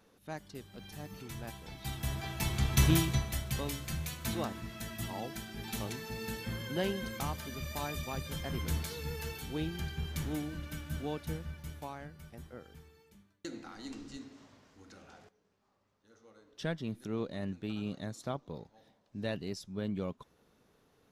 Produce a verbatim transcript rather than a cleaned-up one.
effective attacking methods. 披、风、钻、逃、腾 named after the five vital elements: wind, wood, water, fire, and earth. 应打应进，无遮拦。 Charging through and being unstoppable, that is when your